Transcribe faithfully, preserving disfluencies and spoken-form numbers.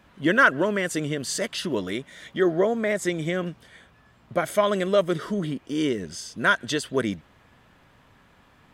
You're not romancing him sexually. You're romancing him by falling in love with who he is, not just what he